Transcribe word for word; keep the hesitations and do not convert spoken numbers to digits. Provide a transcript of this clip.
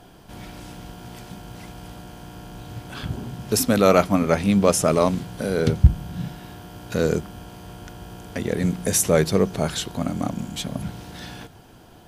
بسم الله الرحمن الرحیم. با سلام. اگر این اسلاید ها رو پخش کنم ممنون میشم.